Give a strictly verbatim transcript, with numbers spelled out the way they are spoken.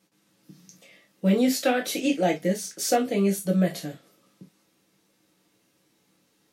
When you start to eat like this, something is the matter.